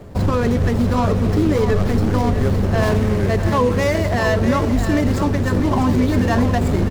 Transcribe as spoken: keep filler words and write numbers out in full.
Entre les présidents Poutine et le président euh, Traoré euh, lors du sommet de Saint-Pétersbourg en juillet de l'année passée.